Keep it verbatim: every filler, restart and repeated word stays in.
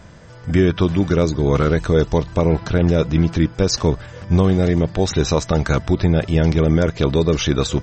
Bio je to dug razgovor, rekao je portparol Kremlja Dmitrij Peskov novinarima poslije sastanka Putina i Angele Merkel, dodavši da su